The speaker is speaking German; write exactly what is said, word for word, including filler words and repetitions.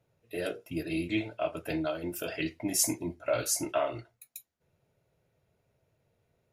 er die Regeln aber den neuen Verhältnissen in Preußen an.